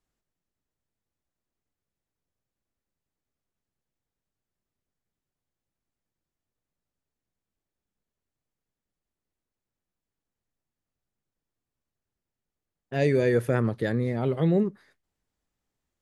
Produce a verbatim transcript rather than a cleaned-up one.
ايوه ايوه فاهمك، يعني على العموم